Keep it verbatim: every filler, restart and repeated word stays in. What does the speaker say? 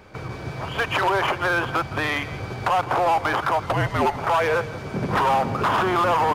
The situation is that the platform is completely on fire from sea level